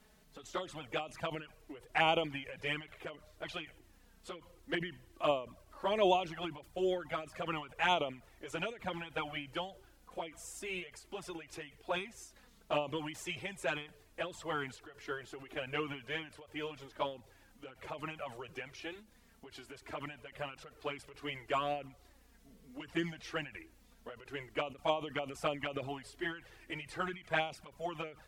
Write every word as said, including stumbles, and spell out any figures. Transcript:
So it starts with God's covenant with Adam, the Adamic covenant. Actually, so maybe uh, chronologically before God's covenant with Adam is another covenant that we don't quite see explicitly take place, uh, but we see hints at it elsewhere in Scripture, and so we kind of know that it did. It's what theologians call the covenant of redemption, which is this covenant that kind of took place between God within the Trinity, right? Between God the Father, God the Son, God the Holy Spirit. In eternity past, before the